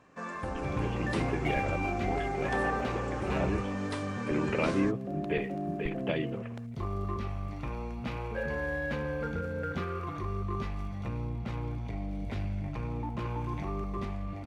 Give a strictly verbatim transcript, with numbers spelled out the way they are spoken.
El siguiente diagrama muestra escenas locales en un radio de de Taylor.